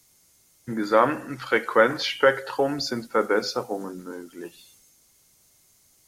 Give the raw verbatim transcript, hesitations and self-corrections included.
Im gesamten Frequenzspektrum sind Verbesserungen möglich.